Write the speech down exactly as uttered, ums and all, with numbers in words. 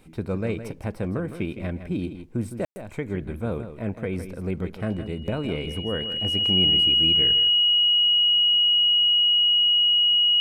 to the late Peta Murphy M P, whose death triggered the vote, and praised Labour candidate Bellier's work as a community leader.